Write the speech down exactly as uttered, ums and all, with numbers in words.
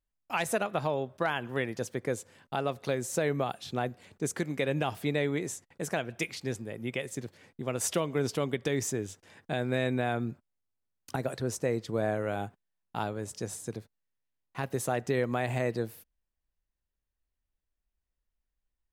I set up the whole brand really just because I love clothes so much and I just couldn't get enough. You know, it's it's kind of addiction, isn't it? And you get sort of, you want a stronger and stronger doses. And then um, I got to a stage where uh, I was just sort of had this idea in my head of